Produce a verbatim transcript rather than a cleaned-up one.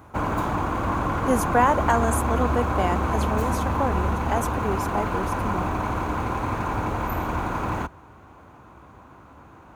His Brad Ellis Little Big Band has released recordings as produced by Bruce Kimmel.